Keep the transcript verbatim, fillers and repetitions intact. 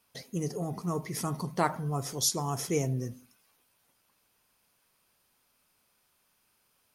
yn it oanknoopjen fan kontakten mei folslein frjemden.